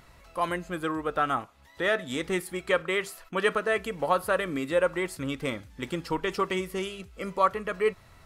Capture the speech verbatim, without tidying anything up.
Comments में ज़रूर बताना। तो यार ये थे इस वीक के अपडेट्स। मुझे पता है कि बहुत सारे मेजर अपडेट्स नहीं थे, लेकिन छोटे छोटे ही सही इंपॉर्टेंट अपडेट